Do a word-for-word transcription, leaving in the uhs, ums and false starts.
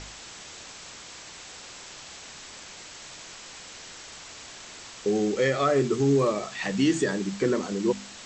و إيه آي اللي هو حديث يعني بيتكلم عن الوقت